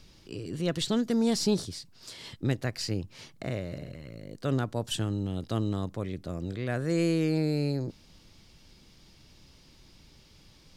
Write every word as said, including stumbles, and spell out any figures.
διαπιστώνεται μια σύγχυση μεταξύ ε, των απόψεων των πολιτών. Δηλαδή